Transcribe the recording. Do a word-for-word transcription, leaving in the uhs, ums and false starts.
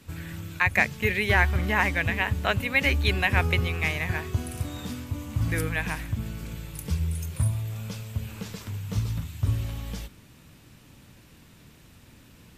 อากาศกิริยาของยายก่อนนะคะตอนที่ไม่ได้กินนะคะเป็นยังไงนะคะดูนะคะ